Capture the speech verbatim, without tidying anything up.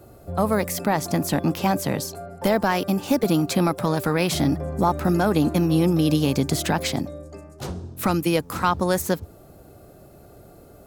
overexpressed in certain cancers, thereby inhibiting tumor proliferation while promoting immune-mediated destruction. From the Acropolis of